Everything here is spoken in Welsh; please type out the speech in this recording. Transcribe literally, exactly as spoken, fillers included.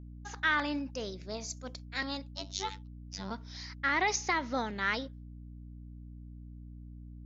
Alun Davies bod angen edrych eto ar y safonau